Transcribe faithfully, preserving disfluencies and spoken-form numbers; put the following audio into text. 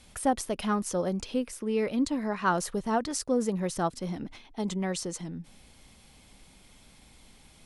accepts the counsel and takes Lear into her house without disclosing herself to him and nurses him.